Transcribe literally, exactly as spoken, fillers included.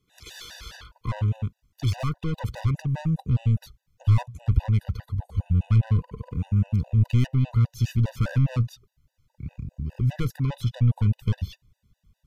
Ähm, ich lag dort auf der Handelbank und habe eine Panikattacke bekommen. Meine ähm, Umgebung hat sich wieder verändert. Wie das genau zustande kommt, werde ich